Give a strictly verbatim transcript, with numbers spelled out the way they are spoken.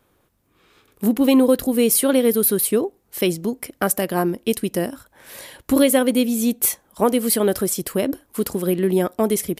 Vous pouvez nous retrouver sur les réseaux sociaux, Facebook, Instagram et Twitter. Pour réserver des visites, rendez-vous sur notre site web, vous trouverez le lien en description.